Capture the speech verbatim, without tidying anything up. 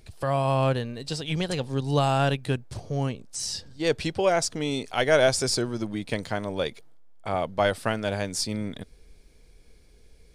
fraud, and it just you made like a lot of good points. Yeah, people ask me. I got asked this over the weekend, kind of like uh, by a friend that I hadn't seen